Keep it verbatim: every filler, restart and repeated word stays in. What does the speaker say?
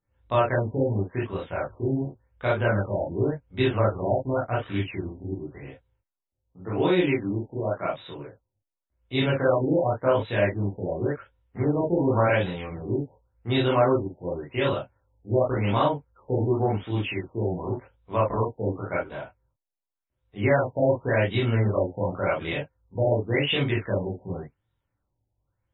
по окончанию цикла сообщений, когда на корабле безвозвратно отключились двигатели. Двое легли в капсулы. И на корабле остался один человек, не готовый морально не умереть, не заморозить свое тело. Я понимал, что в любом случае все умрут, вопрос только когда. Я остался один на небольшом корабле, болтающем бесконечной